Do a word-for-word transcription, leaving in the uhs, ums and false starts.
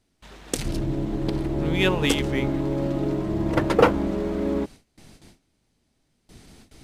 We are leaving.